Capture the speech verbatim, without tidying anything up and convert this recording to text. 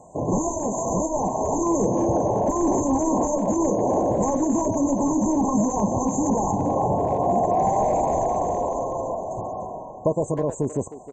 Пока собрался